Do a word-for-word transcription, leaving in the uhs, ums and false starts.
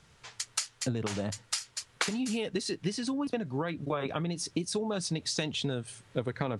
a little there. Can you hear this? This has always been a great way. I mean, it's it's almost an extension of of a kind of